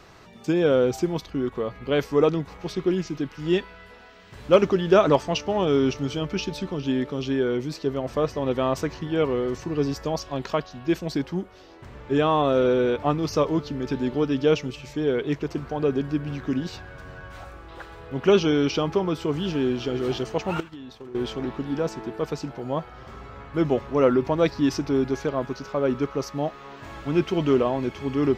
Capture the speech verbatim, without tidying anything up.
C'est euh, monstrueux, quoi. Bref, voilà, donc pour ce colis, c'était plié. Là, le colis là, alors franchement, euh, je me suis un peu chié dessus quand j'ai quand j'ai euh, vu ce qu'il y avait en face. Là, on avait un sacrieur euh, full résistance, un crack qui défonçait tout, et un, euh, un Osao qui mettait des gros dégâts. Je me suis fait euh, éclater le panda dès le début du colis. Donc là, je, je suis un peu en mode survie. J'ai franchement bugué sur le, sur le colis là, c'était pas facile pour moi. Mais bon, voilà, le panda qui essaie de, de faire un petit travail de placement. On est tour deux là, on est tour deux, le